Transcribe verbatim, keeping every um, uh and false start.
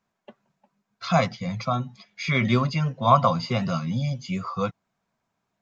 太田川是流经广岛县的一级河川。